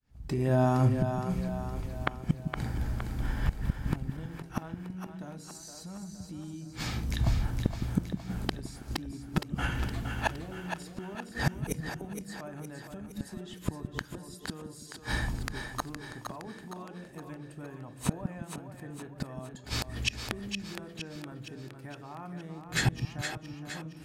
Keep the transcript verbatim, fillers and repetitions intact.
Der, der, der man nimmt an, dass die, dass die Helensburg um zweihundertfünfzig vor Christus gebaut wurde, eventuell noch vorher. Man findet dort Spinnwirte, man findet Keramik, Scherben und